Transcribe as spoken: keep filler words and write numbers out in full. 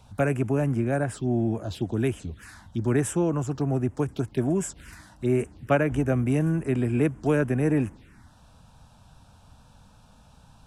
para que puedan llegar a su, a su colegio. Y por eso nosotros hemos dispuesto este bus eh, para que también el S L E P pueda tener el